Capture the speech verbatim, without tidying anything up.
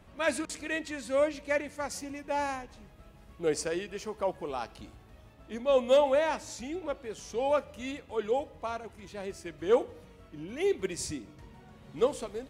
Mas os crentes hoje querem facilidade. Não, isso aí deixa eu calcular aqui. Irmão, não é assim uma pessoa que olhou para o que já recebeu. E lembre-se, não somente